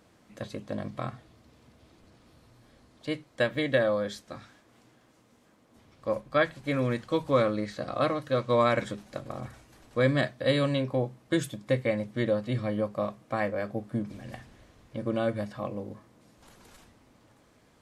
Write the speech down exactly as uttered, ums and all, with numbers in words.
Mitä sitten enempää? Sitten videoista. Ko- kaikkikin uunit koko ajan lisää. Arvatkaa, kun on ärsyttävää. Kun ei, me, ei ole niinku pysty tekemään niitä videoita ihan joka päivä joku kymmenen. Niin kuin nämä yhdet haluaa.